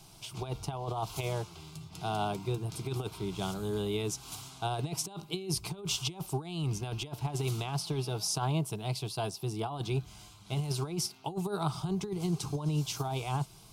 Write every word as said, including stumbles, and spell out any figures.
wet toweled off hair. Uh, good. That's a good look for you, John. It really, really is. Uh, next up is Coach Jeff Rains. Now, Jeff has a Master's of Science in Exercise Physiology and has raced over one hundred twenty triathletes.